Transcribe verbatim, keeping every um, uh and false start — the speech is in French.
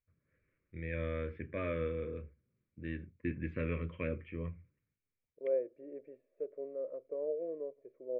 Mais euh, c'est pas euh, des, des, des saveurs incroyables, tu vois. Ouais, et puis, et puis ça tourne un, un peu en rond, non? C'est souvent